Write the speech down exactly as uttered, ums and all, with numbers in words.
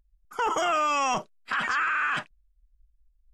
Ha ha! Ha ha!